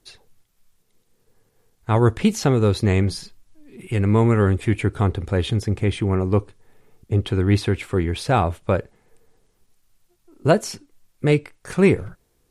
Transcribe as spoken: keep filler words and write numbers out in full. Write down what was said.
I'll repeat some of those names in a moment or in future contemplations in case you want to look into the research for yourself, but let's make clear